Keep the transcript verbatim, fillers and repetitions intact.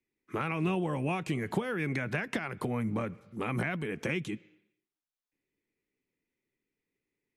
I don't know where a walking aquarium got that kind of coin, but I'm happy to take it.